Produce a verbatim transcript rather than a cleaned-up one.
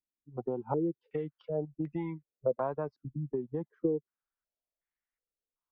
مدل‌های کیک کم دیدیم و بعد از حدود یک ربع